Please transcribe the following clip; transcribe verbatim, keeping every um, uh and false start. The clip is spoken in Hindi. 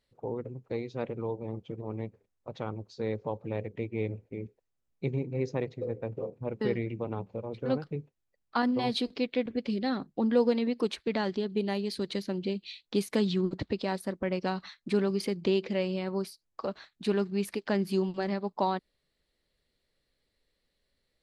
कोविड में कई सारे लोग हैं जिन्होंने अचानक से पॉपुलैरिटी गेन की, इन्हीं यही सारी चीजें कर, घर पे फिर रील बनाकर, और जो है ना लोग कि तो अनएजुकेटेड भी थे ना, उन लोगों ने भी कुछ भी डाल दिया बिना ये सोचे समझे कि इसका यूथ पे क्या असर पड़ेगा। जो लोग इसे देख रहे हैं वो इस, जो लोग भी इसके कंज्यूमर है वो कौन